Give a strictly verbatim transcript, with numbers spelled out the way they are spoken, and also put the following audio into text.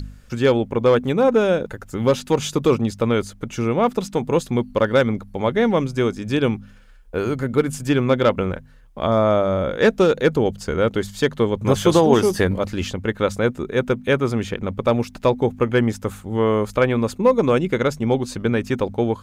Дьяволу продавать не надо, как-то ваше творчество тоже не становится под чужим авторством, просто мы программинг помогаем вам сделать и делим, как говорится, делим награбленное. А, это, это опция, да, то есть все, кто вот нас сейчас слушают, отлично, прекрасно, это, это, это замечательно, потому что толковых программистов в, в стране у нас много, но они как раз не могут себе найти толковых